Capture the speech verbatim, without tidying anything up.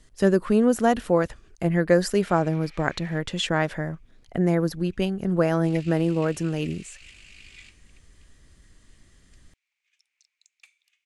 So the queen was led forth, and her ghostly father was brought to her to shrive her, and there was weeping and wailing of many lords and ladies.